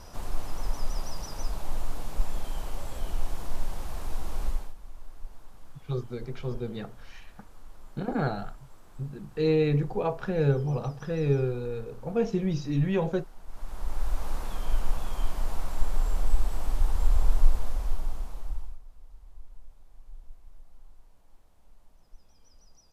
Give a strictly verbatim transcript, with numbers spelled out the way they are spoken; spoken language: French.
Quelque chose de, quelque chose de bien. Ah. Et du coup, après, euh, voilà, après, euh, en vrai, c'est lui, c'est lui, en fait.